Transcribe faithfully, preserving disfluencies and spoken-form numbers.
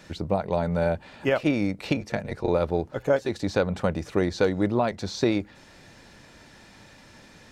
There's the black line there. Yep. Key, key technical level, okay. sixty-seven twenty-three. So we'd like to see